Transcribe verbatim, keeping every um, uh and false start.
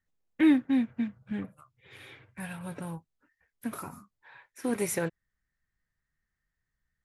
うんうんうんうん。なるほど。なんか、そうですよね。